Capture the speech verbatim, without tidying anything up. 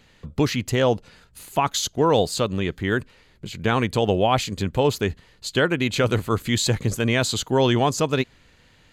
A bushy-tailed fox squirrel suddenly appeared. Mister Downey told the Washington Post they stared at each other for a few seconds. Then he asked the squirrel, "You want something to eat?"